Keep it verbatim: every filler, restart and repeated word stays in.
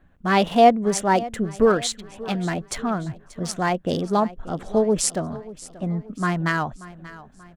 My head was like to burst, and my tongue was like a lump of holy stone in my mouth.